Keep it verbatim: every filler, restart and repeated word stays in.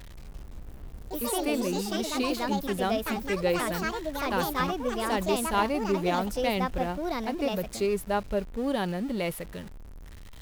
ਇਸ ਦੇ ਲਈ ਵਿਸ਼ੇਸ਼ ਇੰਤਜ਼ਾਮ ਕੀਤੇ ਗਏ ਸਨ ਤਾਂ ਕਿ ਸਾਡੇ ਸਾਰੇ ਦਿਵਿਆਂਗ ਭੈਣ ਭਰਾ ਅਤੇ ਬੱਚੇ ਇਸ ਦਾ ਭਰਪੂਰ ਆਨੰਦ ਲੈ ਸਕਣ।